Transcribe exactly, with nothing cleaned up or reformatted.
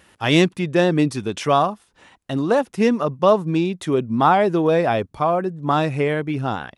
I emptied them into the trough and left him above me to admire the way I parted my hair behind.